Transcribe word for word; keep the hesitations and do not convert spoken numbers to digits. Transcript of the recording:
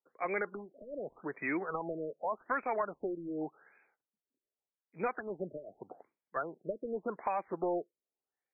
I'm going to be honest with you, and I'm going to, first I want to say to you, nothing is impossible, right? Nothing is impossible